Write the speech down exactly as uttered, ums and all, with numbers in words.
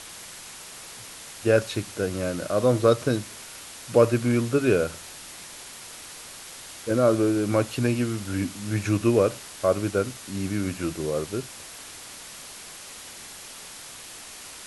Gerçekten yani. Adam zaten bodybuilder ya. Genel böyle makine gibi bir vücudu var. Harbiden iyi bir vücudu vardı.